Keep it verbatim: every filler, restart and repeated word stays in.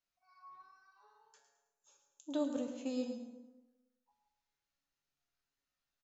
добрый фильм